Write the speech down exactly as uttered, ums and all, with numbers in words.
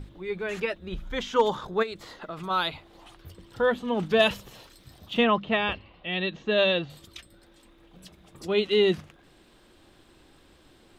we are going to get the official weight of my personal best channel cat, and it says weight is